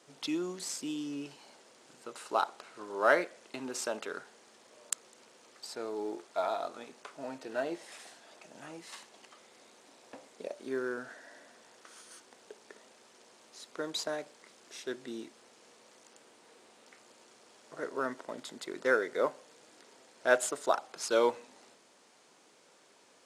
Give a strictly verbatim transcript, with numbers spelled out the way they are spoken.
do see the flap right in the center. So uh, let me point a knife. Get a knife. Yeah, your sperm sac should be right where I'm pointing to. There we go. That's the flap. So